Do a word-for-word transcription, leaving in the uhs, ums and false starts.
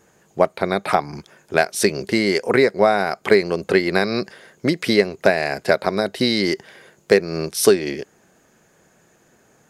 วัฒนธรรมและสิ่งที่เรียกว่าเพลงดนตรีนั้นมิเพียงแต่จะทำหน้าที่เป็นสื่อ